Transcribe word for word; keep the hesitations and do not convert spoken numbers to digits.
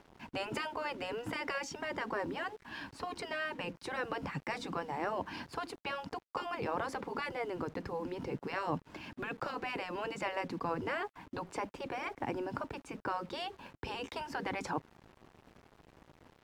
냉장고의 냄새가 심하다고 하면 소주나 맥주를 한번 닦아주거나요. 소주병 뚜껑을 열어서 보관하는 것도 도움이 되고요. 물컵에 레몬을 잘라두거나 녹차 티백 아니면 커피 찌꺼기, 베이킹소다를 접